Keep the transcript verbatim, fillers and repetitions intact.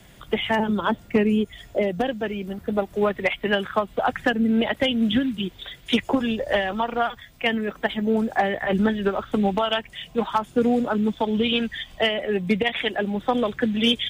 اقتحام عسكري بربري من قبل قوات الاحتلال الخاصة. أكثر من مئتين جندي في كل مرة كانوا يقتحمون المسجد الأقصى المبارك، يحاصرون المصلين بداخل المصلى القبلي